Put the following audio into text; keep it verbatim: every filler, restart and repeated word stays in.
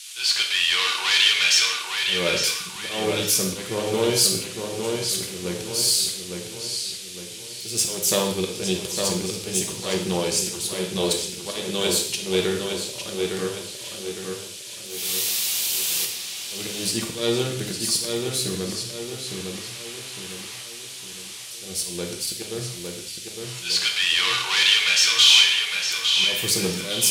This could be your radio message. Radio right. Message. Now we need some background noise, some background noise, like this, like this, like this. This is how it sounds without any sound, without any white noise. The white noise, white noise generator, noise generator, generator. We're gonna use equalizer because equalizer. So remember, equalizer. So remember, gonna sound like this together, sound like this together. This could be your radio message. Radio message. Now for some advanced.